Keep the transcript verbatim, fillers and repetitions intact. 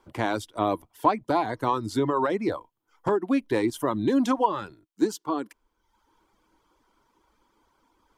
Podcast of Fight Back on Zoomer Radio. Heard weekdays from noon to one. This podcast.